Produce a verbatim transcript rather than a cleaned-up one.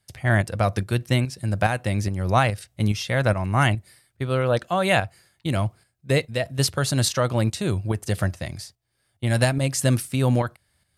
transparent about the good things and the bad things in your life, and you share that online, people are like, oh yeah, you know, they, that this person is struggling too with different things. You know, that makes them feel more